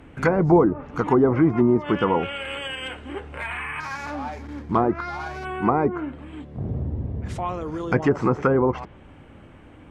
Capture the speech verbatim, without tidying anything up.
Такая боль, какой я в жизни не испытывал. Майк, Майк. Отец настаивал, что...